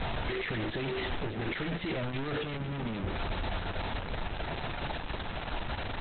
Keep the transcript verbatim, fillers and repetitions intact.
treaty is the Treaty on European Union.